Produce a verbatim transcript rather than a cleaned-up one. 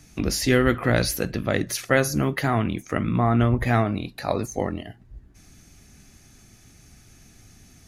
The Sierra Crest that divides Fresno County from Mono County, California.